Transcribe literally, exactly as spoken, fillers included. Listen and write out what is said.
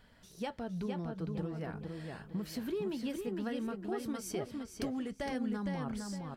Я подумала, Я подумала тут, друзья, друзья, мы все время, мы все если время, говорим если о космосе, космосе, то улетаем, то улетаем на Марс. На Марс.